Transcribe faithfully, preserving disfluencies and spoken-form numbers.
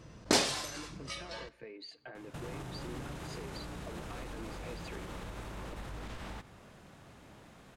An interface and a brief synopsis of the item's history.